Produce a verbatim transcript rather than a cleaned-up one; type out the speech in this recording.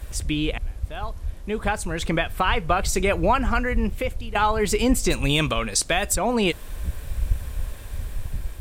S B N F L. New customers can bet five bucks to get one hundred fifty dollars instantly in bonus bets. Only